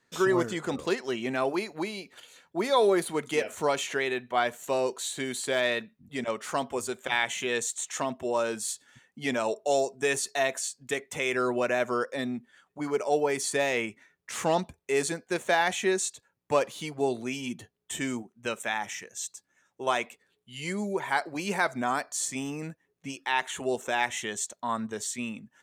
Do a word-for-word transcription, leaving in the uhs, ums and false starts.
agree with you completely. You know, we we we always would get yeah. frustrated by folks who said, you know, Trump was a fascist, Trump was, you know, all this ex-dictator, whatever. And we would always say, Trump isn't the fascist, but he will lead to the fascist. Like, you ha- we have not seen the actual fascist on the scene.